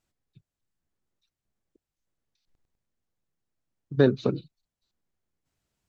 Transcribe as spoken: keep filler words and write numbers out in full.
बिल्कुल।